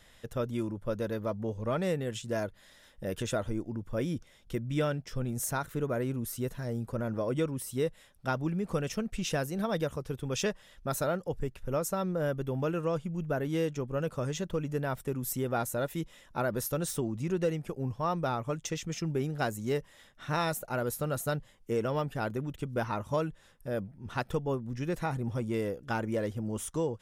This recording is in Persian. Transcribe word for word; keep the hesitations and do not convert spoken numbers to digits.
اتحادیه اروپا داره و بحران انرژی در کشورهای اروپایی که بیان چون این سقفی رو برای روسیه تعیین کنن و آیا روسیه قبول میکنه؟ چون پیش از این هم اگر خاطرتون باشه مثلا اوپک پلاس هم به دنبال راهی بود برای جبران کاهش تولید نفت روسیه و از طرفی عربستان سعودی رو داریم که اونها هم به هر حال چشمشون به این قضیه هست. عربستان اصلا اعلام هم کرده بود که به هر حال حتی با وجود تحریم‌های غربی علیه مسکو